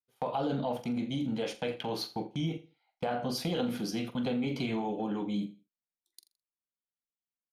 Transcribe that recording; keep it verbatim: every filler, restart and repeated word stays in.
vor allem auf den Gebieten der Spektroskopie, der Atmosphärenphysik und der Meteorologie.